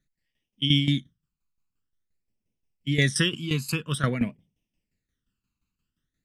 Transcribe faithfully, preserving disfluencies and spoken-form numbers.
Y, y ese, y ese, o sea, bueno,